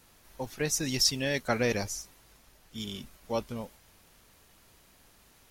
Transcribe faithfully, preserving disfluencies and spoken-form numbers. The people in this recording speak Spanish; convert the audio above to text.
Ofrece diecinueve carreras y cuatro